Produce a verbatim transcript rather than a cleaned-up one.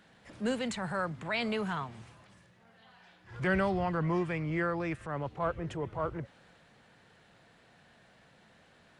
move into her brand new home. They're no longer moving yearly from apartment to apartment.